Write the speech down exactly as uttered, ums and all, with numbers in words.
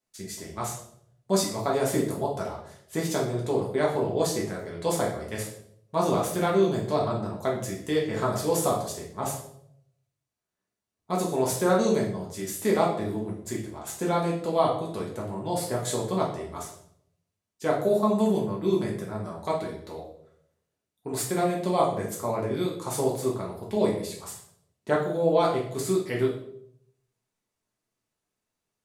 信じています。もし分かりやすいと思ったら、ぜひチャンネル登録やフォローをしていただけると幸いです。まずはステラルーメンとは何なのかについて話をスタートしています。まずこのステラルーメンのうち、ステラっていう部分については、ステラネットワークといったものの略称となっています。じゃあ後半部分のルーメンって何なのかというと、このステラネットワークで使われる仮想通貨のことを意味します。略語は エックスエル。